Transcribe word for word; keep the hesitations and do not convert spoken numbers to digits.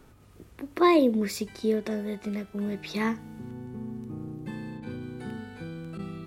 Pupai musiikki, jota te tinä kun me pia.